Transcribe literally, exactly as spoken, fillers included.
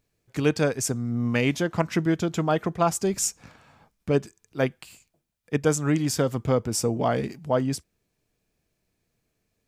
glitter is a major contributor to microplastics, but like it doesn't really serve a purpose. So why why use?